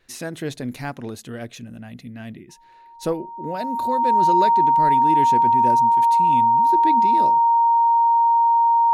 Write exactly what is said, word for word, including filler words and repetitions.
centrist and capitalist direction in the nineteen nineties. So when Corbyn was elected to party leadership in two thousand fifteen, it was a big deal.